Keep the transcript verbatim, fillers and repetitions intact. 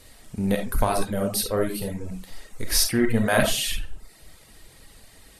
composite nodes, or you can extrude your mesh